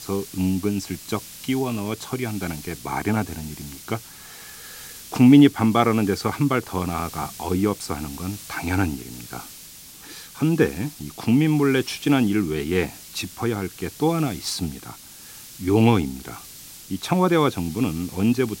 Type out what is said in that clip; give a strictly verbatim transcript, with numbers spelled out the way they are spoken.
은근슬쩍 끼워 넣어 처리한다는 게 말이나 되는 일입니까? 국민이 반발하는 데서 한 발 더 나아가 어이없어 하는 건 당연한 일입니다. 한데 이 국민 몰래 추진한 일 외에 짚어야 할 게 또 하나 있습니다. 용어입니다. 이 청와대와 정부는 언제부터